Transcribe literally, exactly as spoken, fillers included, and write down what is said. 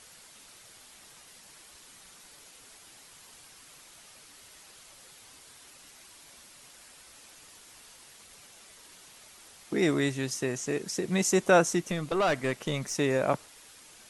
Oui, oui, je sais. C'est, c'est- mais c'est un- c'est une blague, King. C'est,